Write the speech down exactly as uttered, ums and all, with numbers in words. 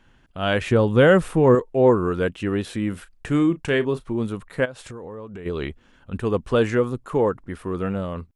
I shall therefore order that you receive two tablespoons of castor oil daily, until the pleasure of the court be further known.